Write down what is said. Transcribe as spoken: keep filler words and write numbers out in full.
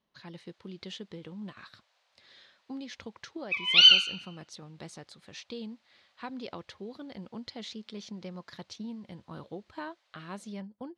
für politische Bildung nach. Um die Struktur dieser Desinformation besser zu verstehen, haben die Autoren in unterschiedlichen Demokratien in Europa, Asien und